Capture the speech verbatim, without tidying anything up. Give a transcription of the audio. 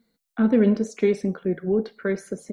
Other industries include wood processing.